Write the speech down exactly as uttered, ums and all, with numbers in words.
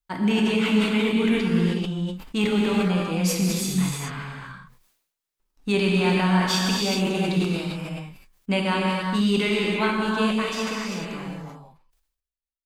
내게 할 일을 물으리니 이로도 내게 숨기지 말라. 예레미야가 시드기야에게 이르기를 내가 이 일을 왕에게 아시게 하였다.